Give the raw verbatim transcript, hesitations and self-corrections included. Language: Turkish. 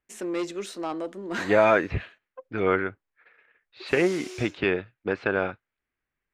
Mecbursun, anladın mı? Ya, doğru. Şey peki, mesela